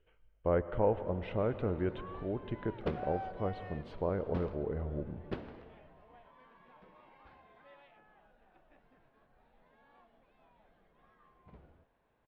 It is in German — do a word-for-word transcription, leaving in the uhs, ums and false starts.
Bei Kauf am Schalter wird pro Ticket ein Aufpreis von zwei Euro erhoben.